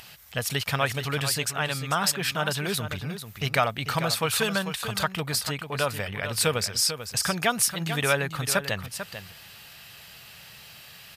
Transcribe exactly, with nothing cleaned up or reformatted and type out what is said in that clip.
Letztlich kann euch Metrologistics eine maßgeschneiderte Lösung bieten, egal ob E-Commerce Fulfillment, Kontraktlogistik oder Value-Added Services. Es können ganz individuelle Konzepte entwickeln.